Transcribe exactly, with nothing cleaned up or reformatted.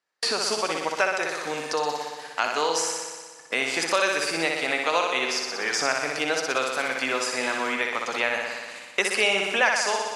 Es súper importante junto a dos eh, gestores de cine aquí en Ecuador. Ellos, ellos son argentinos, pero están metidos en la movida ecuatoriana. Es que en Flaxo